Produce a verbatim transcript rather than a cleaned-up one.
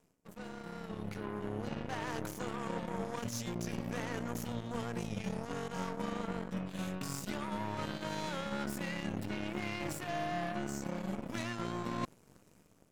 Going back from what you did then, from what you and I were. 'Cause your love's in pieces.